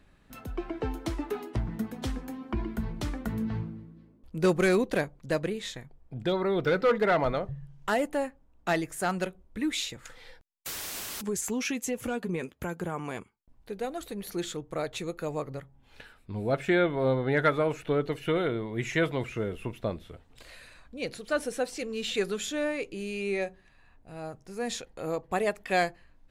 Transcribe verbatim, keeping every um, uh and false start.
Доброе утро, добрейшее. Доброе утро, это Ольга Романова. А это Александр Плющев. Вы слушаете фрагмент программы. Ты давно что-нибудь слышал про ЧВК «Вагнер»? Ну, вообще, мне казалось, что это все исчезнувшая субстанция. Нет, субстанция совсем не исчезнувшая. И, ты знаешь, порядка